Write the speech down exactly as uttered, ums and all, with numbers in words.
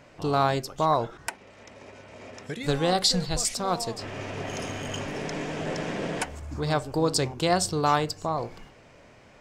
light bulb. The reaction has started. We have got a gas light bulb.